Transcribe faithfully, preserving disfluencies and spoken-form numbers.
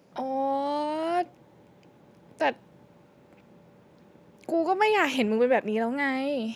อ๋อ แต่ กูก็ไม่อยากเห็นมึงเป็นแบบนี้แล้วไง